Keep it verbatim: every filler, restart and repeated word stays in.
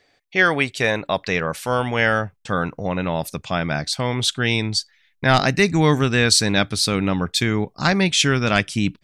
Here we can update our firmware, turn on and off the Pimax home screens. Now, I did go over this in episode number two. I make sure that I keep